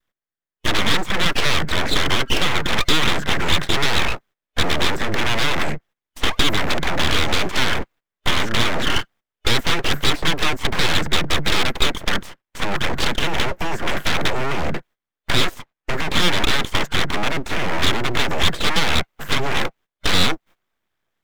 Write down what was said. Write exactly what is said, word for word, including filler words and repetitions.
And the ones that are characters are not killed or always go directly now, and the ones who get it over, so even when combating an attack, as Ganja, they fight professional paid suppliers by barbaric experts, so you can check in and easily find what you need. Plus, you can pay them access to a permitted tool ready to go the extra mile for you.